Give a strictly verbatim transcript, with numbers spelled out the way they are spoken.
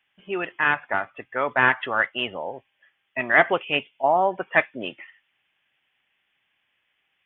he would ask us to go back to our easels and replicate all the techniques